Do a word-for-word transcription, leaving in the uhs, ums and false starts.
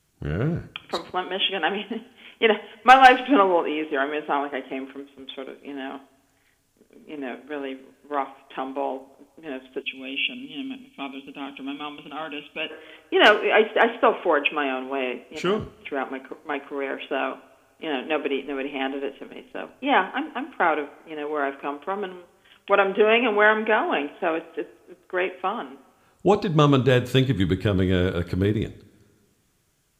Yeah. From Flint, Michigan. I mean, you know, my life's been a little easier. I mean, it's not like I came from some sort of, you know, you know, really rough, tumble, you know, situation. You know, my father's a doctor, my mom was an artist, but, you know, I, I still forged my own way, you sure. know, throughout my my career. So, you know, nobody nobody handed it to me. So, yeah, I'm I'm proud of, you know, where I've come from and what I'm doing and where I'm going. So it's it's, it's great fun. What did Mum and Dad think of you becoming a, a comedian?